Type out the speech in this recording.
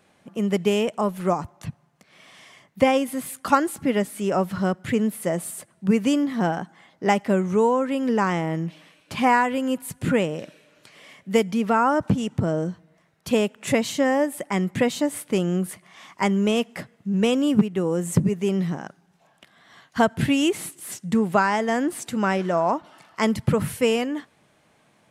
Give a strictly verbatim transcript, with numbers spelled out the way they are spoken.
in the day of wrath. There is a conspiracy of her princes within her, like a roaring lion tearing its prey. They devour people, take treasures and precious things, and make many widows within her. Her priests do violence to my law and profane